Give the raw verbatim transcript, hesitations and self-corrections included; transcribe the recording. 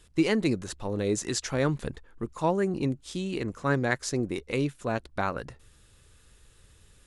The ending of this Polonaise is triumphant, recalling in key and climaxing the A-flat ballad.